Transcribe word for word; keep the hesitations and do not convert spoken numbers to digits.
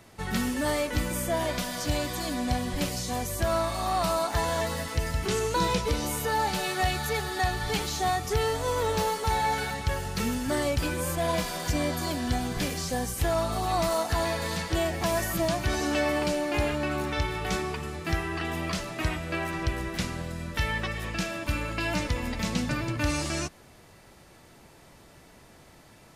mai đứng sai chế tim nàng thấy xa gió ai mai đứng sai rai tim nàng thấy xa thứ mai mai đứng sai chế tim nàng thấy xa gió ai nghe ó sáng